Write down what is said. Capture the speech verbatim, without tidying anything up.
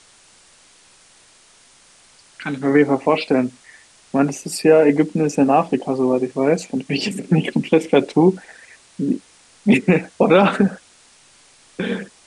Kann ich mir auf jeden Fall vorstellen. Ich meine, das ist ja, Ägypten ist ja in Afrika, soweit ich weiß, wenn ich mich jetzt nicht komplett vertue. Oder?